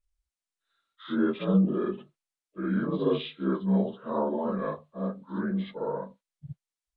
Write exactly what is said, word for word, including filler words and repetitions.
She attended the University of North Carolina at Greensboro.